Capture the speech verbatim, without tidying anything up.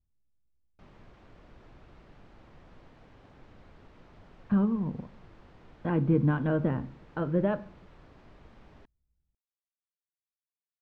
Oh, I did not know that. Oh, but that